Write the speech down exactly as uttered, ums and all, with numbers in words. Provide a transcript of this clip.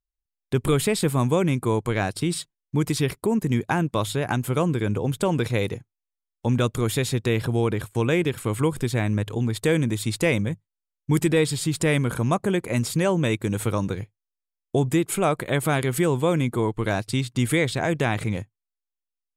De processen van woningcoöperaties moeten zich continu aanpassen aan veranderende omstandigheden. Omdat processen tegenwoordig volledig vervlochten zijn met ondersteunende systemen, moeten deze systemen gemakkelijk en snel mee kunnen veranderen. Op dit vlak ervaren veel woningcoöperaties diverse uitdagingen.